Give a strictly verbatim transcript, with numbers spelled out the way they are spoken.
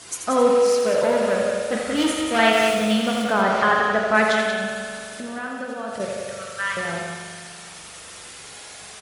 Oaths were over. The priest wiped the name of God out of the parchment and ran the water into a vial.